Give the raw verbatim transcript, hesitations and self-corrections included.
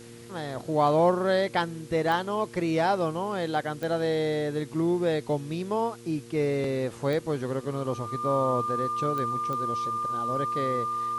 Eh, jugador eh, canterano, criado, ¿no? En la cantera de, del club eh, con mimo, y que fue, pues yo creo que uno de los ojitos derechos de muchos de los entrenadores que